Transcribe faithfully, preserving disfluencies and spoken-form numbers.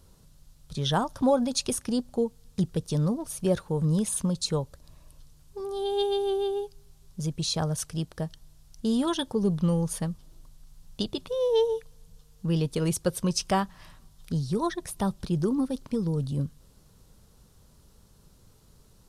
Прижал к мордочке скрипку и потянул сверху вниз смычок. «Ни!» – запищала скрипка, и ежик улыбнулся. «Пи-пи-пи!» – вылетело из-под смычка, и ежик стал придумывать мелодию.